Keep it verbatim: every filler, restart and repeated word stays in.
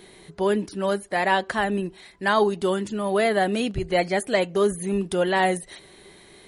bond notes that are coming. Now we don't know whether maybe they're just like those Zim dollars.